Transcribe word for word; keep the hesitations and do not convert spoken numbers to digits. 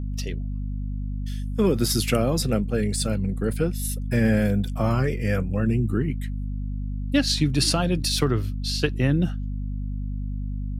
table. Hello, this is Giles, and I'm playing Simon Griffith, and I am learning Greek. Yes, you've decided to sort of sit in